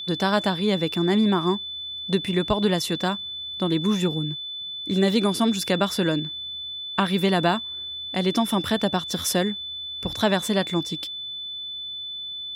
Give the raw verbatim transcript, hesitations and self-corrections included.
de Taratari avec un ami marin, depuis le port de La Ciotat, dans les Bouches-du-Rhône. Ils naviguent ensemble jusqu'à Barcelone. Arrivée là-bas, elle est enfin prête à partir seule pour traverser l'Atlantique.